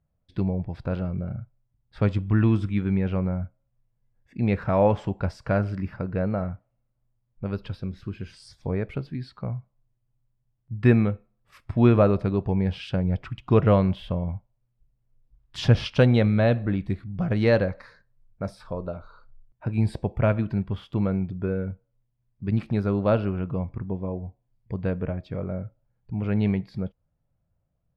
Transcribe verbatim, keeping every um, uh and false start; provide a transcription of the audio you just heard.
z dumą powtarzane. Słychać bluzgi wymierzone w imię chaosu, Kaskazli, Hagena. Nawet czasem słyszysz swoje przezwisko. Dym wpływa do tego pomieszczenia, czuć gorąco. Trzeszczenie mebli, tych barierek na schodach. Huggins poprawił ten postument, by, by nikt nie zauważył, że go próbował podebrać, ale to może nie mieć znaczenia.